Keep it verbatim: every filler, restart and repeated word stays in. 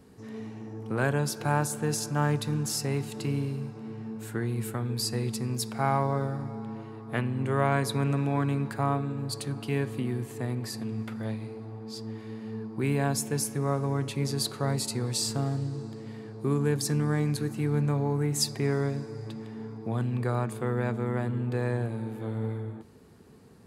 Let us pass this night in safety, free from Satan's power, and rise when the morning comes to give you thanks and praise. We ask this through our Lord Jesus Christ, your Son, who lives and reigns with you in the Holy Spirit, one God forever and ever.